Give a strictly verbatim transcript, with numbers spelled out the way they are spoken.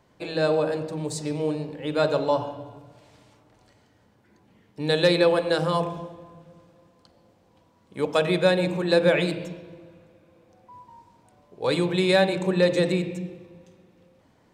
إلا وأنتم مسلمون عباد الله. إن الليل والنهار يقربان كل بعيد ويبليان كل جديد،